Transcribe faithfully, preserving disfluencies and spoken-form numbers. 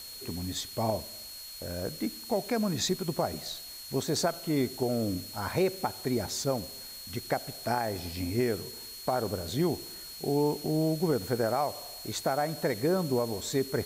municipal de qualquer município do país. Você sabe que com a repatriação de capitais de dinheiro para o Brasil, o, o governo federal estará entregando a você,